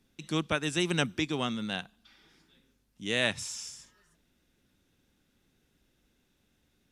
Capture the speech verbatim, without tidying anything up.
good, but there's even a bigger one than that. Yes.